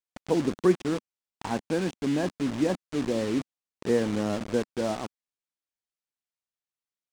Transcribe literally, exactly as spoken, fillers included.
I told the preacher, I finished the message yesterday, and uh, that uh,